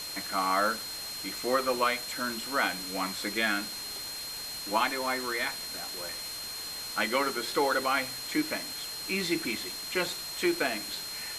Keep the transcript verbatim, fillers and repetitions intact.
my car before the light turns red once again. Why do I react that way? I go to the store to buy two things. Easy peasy, just two things.